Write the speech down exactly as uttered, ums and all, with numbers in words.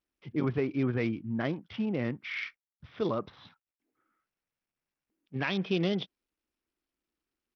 It was a it was a nineteen inch Philips. nineteen inch.